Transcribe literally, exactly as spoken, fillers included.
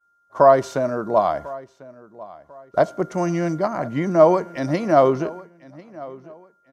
Christ-centered life. That's between you and God. You know it, and He knows it.